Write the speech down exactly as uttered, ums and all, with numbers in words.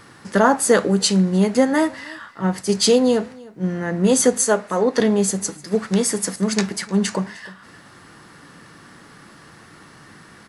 Менструация очень медленная. В течение месяца, полутора месяцев, двух месяцев нужно потихонечку